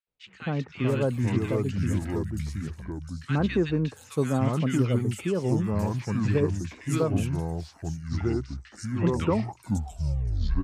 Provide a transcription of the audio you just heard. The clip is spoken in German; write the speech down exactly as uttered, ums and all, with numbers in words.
derer, die sich da bekehren. Manche sind sogar von ihrer Bekehrung selbst überrascht. Und doch